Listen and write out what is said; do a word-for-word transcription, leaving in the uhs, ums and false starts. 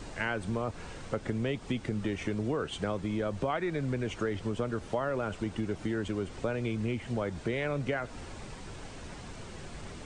asthma, but can make the condition worse. Now, the uh, Biden administration was under fire last week due to fears it was planning a nationwide ban on gas